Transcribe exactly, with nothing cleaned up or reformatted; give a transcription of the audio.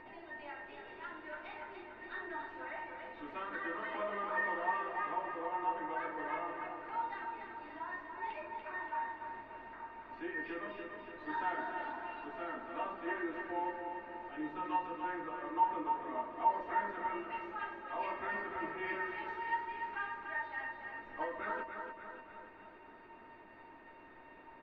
Susanne, se non puedo ver la Torah, vamos a ver nothing but the Torah. See, if you don't, Susanne, Susanne, last year you spoke and you said lots of things that are not in the Torah. Our principle, our principle here, our principle.